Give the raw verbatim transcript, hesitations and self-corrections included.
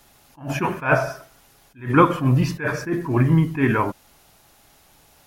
En surface, les blocs sont dispersés pour limiter leur